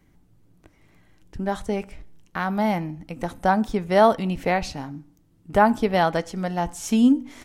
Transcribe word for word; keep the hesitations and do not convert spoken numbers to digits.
Toen dacht ik, amen. Ik dacht, dank je wel universum. Dank je wel dat je me laat zien